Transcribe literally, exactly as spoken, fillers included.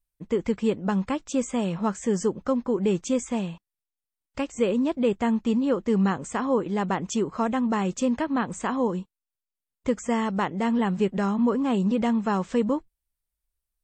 Tự thực hiện bằng cách chia sẻ hoặc sử dụng công cụ để chia sẻ. Cách dễ nhất để tăng tín hiệu từ mạng xã hội là bạn chịu khó đăng bài trên các mạng xã hội. Thực ra bạn đang làm việc đó mỗi ngày như đăng vào Facebook,